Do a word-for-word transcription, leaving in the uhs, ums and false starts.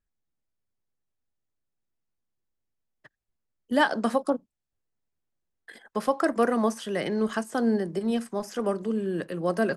لا، بفكر بفكر بره مصر، لانه حاسه ان الدنيا في مصر برضو ال- الوضع